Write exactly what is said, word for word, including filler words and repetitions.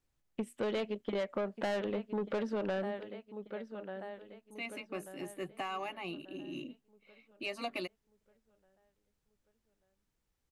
historia que quería contarle, muy personal, muy personal. Sí, sí, pues este, está buena y, y, y eso es lo que le